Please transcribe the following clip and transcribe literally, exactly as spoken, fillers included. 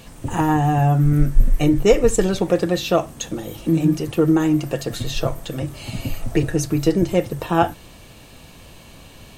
Um, and that was a little bit of a shock to me, mm-hmm. and it remained a bit of a shock to me because we didn't have the part.